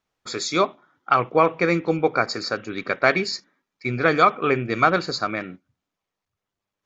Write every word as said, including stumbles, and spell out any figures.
La sessió, al qual queden convocats els adjudicataris, tindrà lloc l'endemà del cessament.